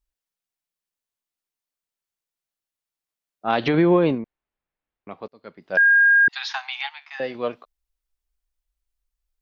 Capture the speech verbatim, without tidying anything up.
Ah, yo vivo en Guanajuato capital. Entonces San Miguel me queda igual.